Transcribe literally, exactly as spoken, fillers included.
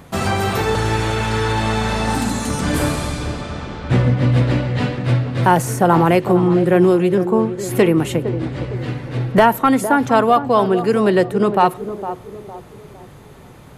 السلام علیکم درنو اوریدونکو، ستړي مشئ. د افغانستان چارواکو او ملګرو ملتونو په